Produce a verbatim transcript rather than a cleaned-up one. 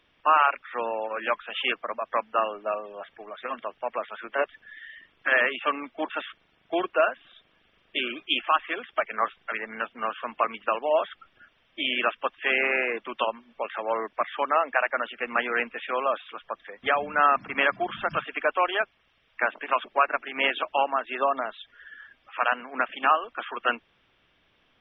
parcs o llocs així a prop de les poblacions, dels pobles, les ciutats, i són curses curtes i fàcils, perquè evidentment no són pel mig del bosc, i les pot fer tothom, qualsevol persona, encara que no hagi fet mai orientació, les pot fer. Hi ha una primera cursa classificatòria, que després els quatre primers homes i dones faran una final, que surten